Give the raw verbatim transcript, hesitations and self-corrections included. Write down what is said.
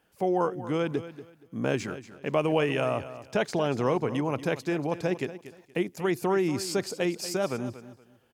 For good measure. Hey, by the way, uh, text lines are open. You want to text in, we'll take it. eight three three, six eight seven,